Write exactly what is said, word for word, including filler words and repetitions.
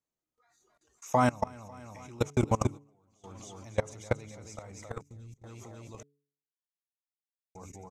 Finally, she lifted one of the boards, and after setting it aside carefully, looked at the board.